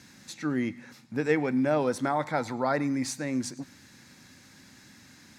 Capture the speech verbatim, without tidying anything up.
history that they would know as Malachi is writing these things.